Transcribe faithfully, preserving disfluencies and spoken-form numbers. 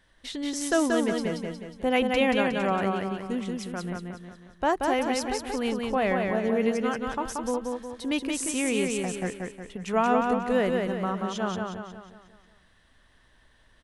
is so limited that I dare not draw any conclusions from it, but I respectfully inquire whether it is not possible to make a serious effort to draw out the good in the Mahajan.